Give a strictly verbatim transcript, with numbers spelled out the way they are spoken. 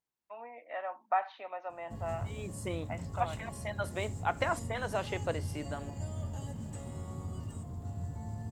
Como era batia mais ou menos a Sim, sim. a Eu achei história? as cenas bem até as cenas eu achei parecida, amor.